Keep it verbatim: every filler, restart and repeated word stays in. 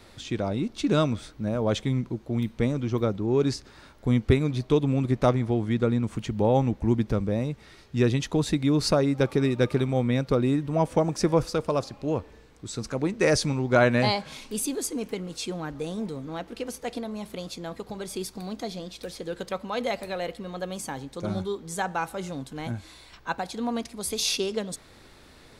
tirar. E tiramos, né? Eu acho que com o empenho dos jogadores, com o empenho de todo mundo que estava envolvido ali no futebol, no clube também, e a gente conseguiu sair daquele, daquele momento ali de uma forma que você vai falar assim, pô, o Santos acabou em décimo lugar, né? É, e se você me permitir um adendo, não é porque você está aqui na minha frente, não, que eu conversei isso com muita gente, torcedor, que eu troco uma ideia com a galera que me manda mensagem. Todo tá. mundo desabafa junto, né? É. A partir do momento que você chega no...